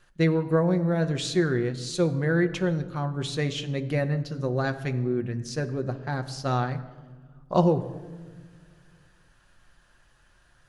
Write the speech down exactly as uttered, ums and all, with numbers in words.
They were growing rather serious, so Mary turned the conversation again into the laughing mood and said with a half sigh, "Oh,